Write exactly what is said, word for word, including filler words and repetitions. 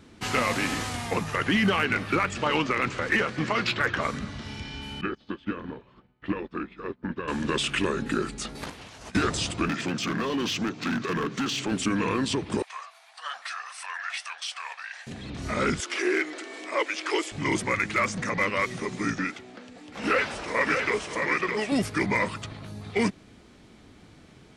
Derby, und verdiene einen Platz bei unseren verehrten Vollstreckern. Letztes Jahr noch klaute ich alten Damen das Kleingeld. Jetzt bin ich funktionales Mitglied einer dysfunktionalen Subgruppe. Danke, Vernichtungsderby. Als Kind habe ich kostenlos meine Klassenkameraden verprügelt. Jetzt habe ich das zu meinem Beruf gemacht. Und